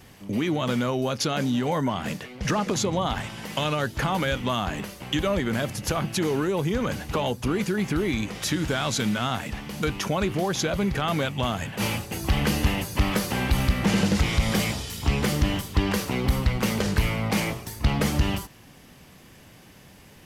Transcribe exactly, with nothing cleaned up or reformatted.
We want to know what's on your mind. Drop us a line on our comment line. You don't even have to talk to a real human. Call three three three, two thousand nine, the twenty-four seven comment line.